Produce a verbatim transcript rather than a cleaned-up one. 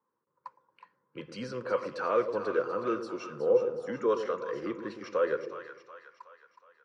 Mit diesem Kapital konnte der Handel zwischen Nord- und Süddeutschland erheblich gesteigert werden.